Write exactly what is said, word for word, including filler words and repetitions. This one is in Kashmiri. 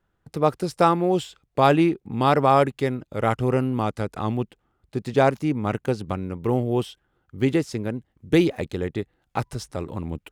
یتھ وقتس تام اوس پالی مارواڑ کٮ۪ن راٹھورن ماتحت آمُت تہٕ تجٲرتی مرکز بننہٕ برٛونٛہہ اوس وجے سنگھن بیٚیہِ اکہِ لٹہِ اتھس تل اونمُت۔